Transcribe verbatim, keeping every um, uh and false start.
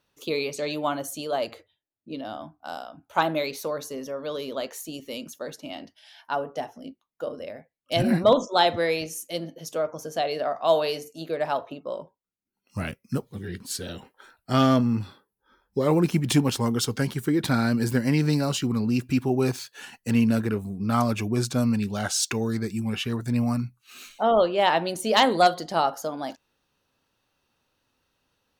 curious, or you want to see like, you know, uh, primary sources, or really like see things firsthand, I would definitely go there. And most libraries and historical societies are always eager to help people. Right. Nope. Agreed. So, um, well, I don't want to keep you too much longer. So thank you for your time. Is there anything else you want to leave people with? Any nugget of knowledge or wisdom? Any last story that you want to share with anyone? Oh, yeah. I mean, see, I love to talk. So I'm like,